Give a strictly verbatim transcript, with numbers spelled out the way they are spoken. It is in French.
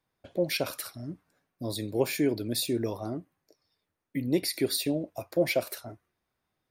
Pontchartrain, dans une brochure de Monsieur Lorin, une excursion à Pontchartrain.